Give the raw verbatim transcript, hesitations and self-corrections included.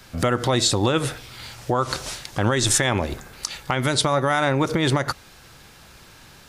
a better place to live, work, and raise a family. I'm Vince Malagrana, and with me is my